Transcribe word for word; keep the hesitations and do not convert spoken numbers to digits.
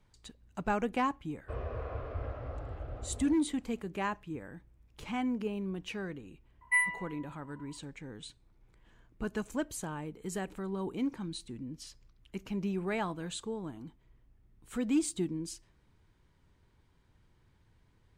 about a gap year. Students who take a gap year can gain maturity, according to Harvard researchers. But the flip side is that for low-income students, it can derail their schooling. For these students,